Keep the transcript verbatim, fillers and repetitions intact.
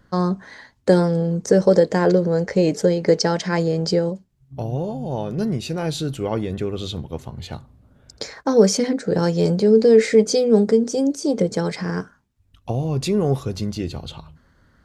嗯，等最后的大论文可以做一个交叉研究。哦，那你现在是主要研究的是什么个方向？啊，我现在主要研究的是金融跟经济的交叉。哦，金融和经济的交叉。